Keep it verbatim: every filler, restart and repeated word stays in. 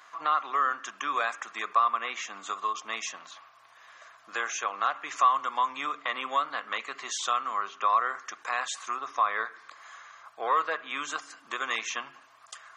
not learn to do after the abominations of those nations. There shall not be found among you anyone that maketh his son or his daughter to pass through the fire, or that useth divination,